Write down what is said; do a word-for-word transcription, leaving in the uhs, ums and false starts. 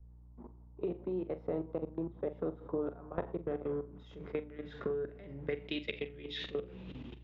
A P S N Tenguin Special School, Ahmad Ibrahim Secondary School, and Beatty Secondary School.